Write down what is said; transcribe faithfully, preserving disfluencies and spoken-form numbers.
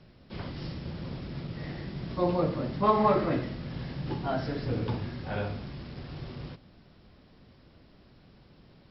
One more point. One more point. 아, 쏠쏠. 알아.